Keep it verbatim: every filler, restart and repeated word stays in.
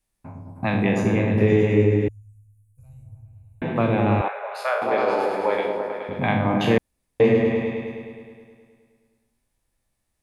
al día siguiente para almorzar, pero bueno, la noche